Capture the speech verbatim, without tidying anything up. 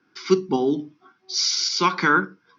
football, soccer,